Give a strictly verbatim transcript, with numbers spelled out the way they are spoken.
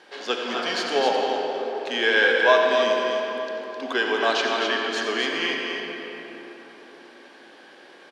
Za kmetijstvo, ki je dva dni tukaj v naši prelepi Sloveniji,